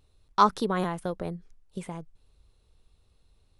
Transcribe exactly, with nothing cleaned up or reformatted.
"I'll keep my eyes open," he said.